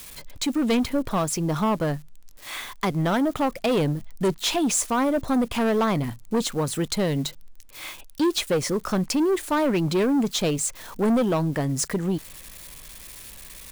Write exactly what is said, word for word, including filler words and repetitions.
to prevent her passing the harbour. At nine o'clock a m, the chase fired upon the Carolina, which was returned. Each vessel continued firing during the chase when the long guns could reach.